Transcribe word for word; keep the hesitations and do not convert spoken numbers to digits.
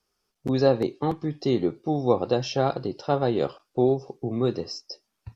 Vous avez amputé le pouvoir d'achat des travailleurs pauvres ou modestes.